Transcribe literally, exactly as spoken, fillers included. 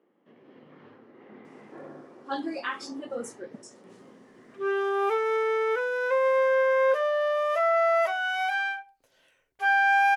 Hungry Action Hippos fruit.